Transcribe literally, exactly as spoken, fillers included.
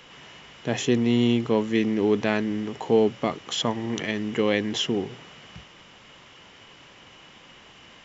Dhershini Govin Winodan Koh Buck Song and Joanne Soo